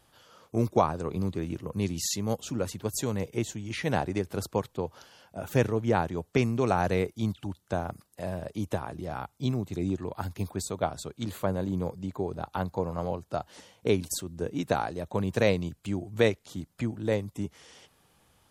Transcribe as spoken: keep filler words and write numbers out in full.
Un quadro, inutile dirlo, nerissimo, sulla situazione e sugli scenari del trasporto eh, ferroviario pendolare in tutta eh, Italia. Inutile dirlo anche in questo caso, il fanalino di coda ancora una volta è il Sud Italia, con i treni più vecchi, più lenti